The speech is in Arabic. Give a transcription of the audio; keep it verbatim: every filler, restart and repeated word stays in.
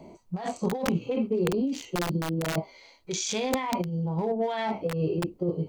بس هو بيحب يعيش في الشارع اللي هو